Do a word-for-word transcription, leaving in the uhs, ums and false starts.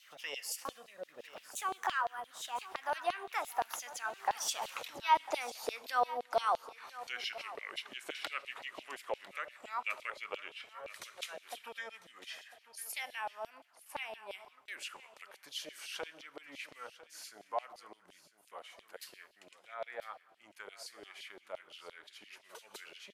Ciągałem się, a Dorian też dobrze ciąga się. Ja też się ciągał. Też się ciągałeś. Jesteś na pikniku wojskowym, tak? No. Na trakcie dla dzieci. Co tutaj robiłeś? Strzelałem. Fajnie. Już chyba praktycznie wszędzie byliśmy. Syn bardzo lubi właśnie takie Daria. Interesuje się tak, że chcieliśmy obejrzeć